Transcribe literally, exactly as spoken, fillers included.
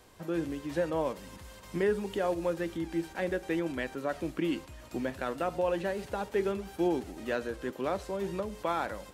dois mil e dezenove. Mesmo que algumas equipes ainda tenham metas a cumprir, o mercado da bola já está pegando fogo e as especulações não param.